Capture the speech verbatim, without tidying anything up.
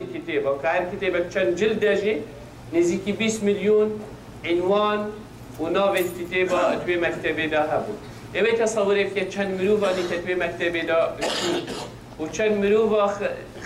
كتابة وكان كتابة كان جلدجي نزيكي بيس مليون عنوان وناوي كتابة توي مكتبة ده هبو. اوه تصوره که چند مروفانی که توی مکتبه دا و چند مروفا